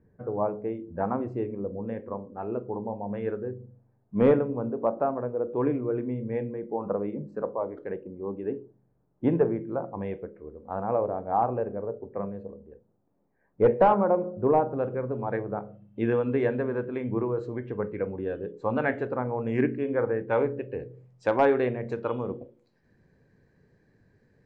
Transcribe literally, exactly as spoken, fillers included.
வாழ்க்கை, தன விஷயங்களில் முன்னேற்றம், நல்ல குடும்பம் அமைகிறது. மேலும் வந்து பத்தாம் இடங்கிற தொழில் வலிமை, மேன்மை போன்றவையும் சிறப்பாக கிடைக்கும் யோகிதை இந்த வீட்டில் அமைய பெற்றுவிடும். அதனால் அவர் அங்கே ஆறில் இருக்கிறத குற்றம்னே சொல்ல முடியாது. எட்டாம் இடம் துலாத்தில் இருக்கிறது மறைவு தான். இது வந்து எந்த விதத்திலையும் குருவை சுபிட்சப்படுத்திட முடியாது. சொந்த நட்சத்திரம் அங்கே ஒன்று இருக்குங்கிறதை தவிர்த்துட்டு செவ்வாயுடைய நட்சத்திரமும் இருக்கும்.